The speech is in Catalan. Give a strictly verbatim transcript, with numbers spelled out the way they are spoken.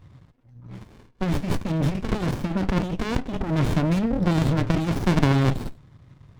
Es distingí per la seva qualitat i coneixement de les matèries sagrades.